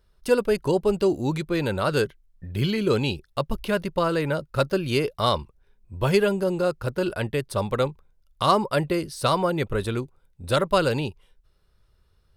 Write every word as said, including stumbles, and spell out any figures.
హత్యలపై కోపంతో ఊగిపోయిన నాదర్, ఢిల్లీలోని అపఖ్యాతిపాలైన ఖత్ల్ ఎ ఆమ్, బహిరంగంగా ఖత్ల్ అంటే చంపడం, ఆమ్ అంటే సామాన్య ప్రజలు, జరపాలని.